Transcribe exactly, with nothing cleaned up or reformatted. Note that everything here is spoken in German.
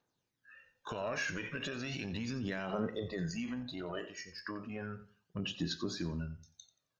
Korsch widmete sich in diesen Jahren intensiven theoretischen Studien und Diskussionen.